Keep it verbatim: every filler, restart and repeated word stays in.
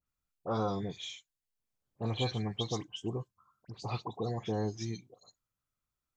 آه ماشي. أنا شايف إن مسلسل الأسطورة يستحق القيامة في هذه